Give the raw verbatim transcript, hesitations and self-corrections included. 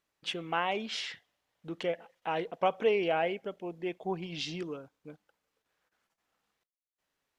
mais do que a própria A I para poder corrigi-la, né?